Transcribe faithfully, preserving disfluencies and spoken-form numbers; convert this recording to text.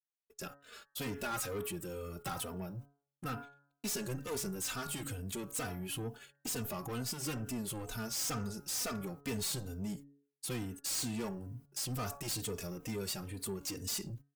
这样，所以大家才会觉得大转弯。那一审跟二审的差距可能就在于说，一审法官是认定说他尚尚有辨识能力，所以适用刑法第十九条的第二项去做减刑。